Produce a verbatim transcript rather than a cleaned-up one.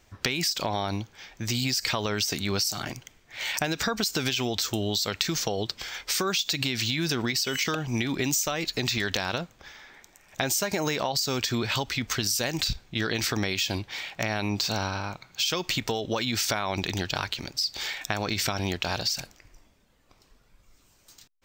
based on these colors that you assign. And the purpose of the visual tools are twofold. First, to give you, the researcher, new insight into your data. And secondly, also to help you present your information and uh, show people what you found in your documents and what you found in your data set.